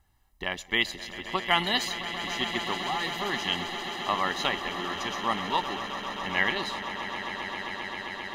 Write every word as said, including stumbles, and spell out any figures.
Dash Basics. If we click on this, we should get the live version of our site that we were just running locally. And there it is.